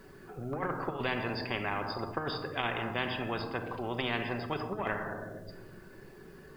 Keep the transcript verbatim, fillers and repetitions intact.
water-cooled engines came out. So the first uh, invention was to cool the engines with water.